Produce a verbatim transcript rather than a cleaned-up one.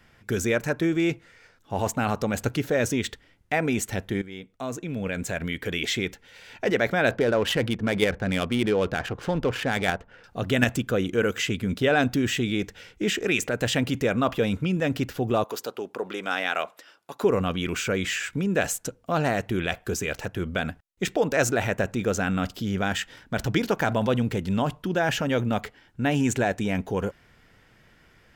Közérthetővé, ha használhatom ezt a kifejezést, emészthetővé az immunrendszer működését. Egyebek mellett például segít megérteni a védőoltások fontosságát, a genetikai örökségünk jelentőségét, és részletesen kitér napjaink mindenkit foglalkoztató problémájára, a koronavírusra is, mindezt a lehető legközérthetőbben. És pont ez lehetett igazán nagy kihívás, mert ha birtokában vagyunk egy nagy tudásanyagnak, nehéz lehet ilyenkor